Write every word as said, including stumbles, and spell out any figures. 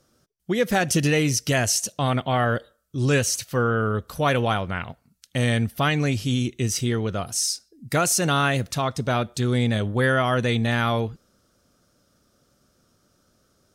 We have had today's guest on our list for quite a while now, and finally he is here with us. Gus and I have talked about doing a Where Are They Now